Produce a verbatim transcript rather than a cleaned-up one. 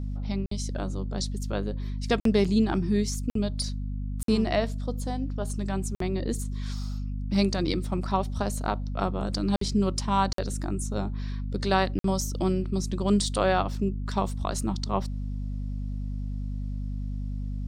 abhängig. Also beispielsweise, ich glaube in Berlin am höchsten mit zehn, elf Prozent, was eine ganze Menge ist. Hängt dann eben vom Kaufpreis ab, aber dann habe ich einen Notar, der das Ganze begleiten muss und muss eine Grundsteuer auf den Kaufpreis noch drauf.